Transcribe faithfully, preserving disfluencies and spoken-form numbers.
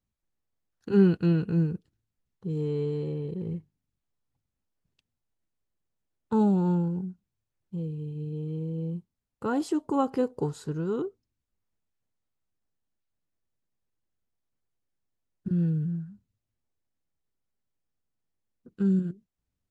うんうんうん。えー、うんうん。えー、外食は結構する？うん。うん。